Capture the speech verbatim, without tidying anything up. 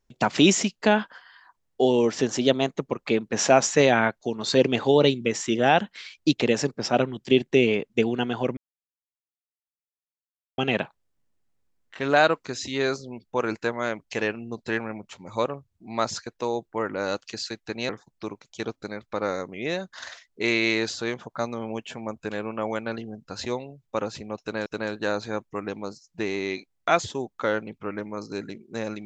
metafísica o sencillamente porque empezaste a conocer mejor, a investigar y querés empezar a nutrirte de una mejor manera? Claro que sí, es por el tema de querer nutrirme mucho mejor, más que todo por la edad que estoy teniendo, el futuro que quiero tener para mi vida. Eh, estoy enfocándome mucho en mantener una buena alimentación para así no tener, tener ya sea problemas de azúcar ni problemas de, li- de alimentación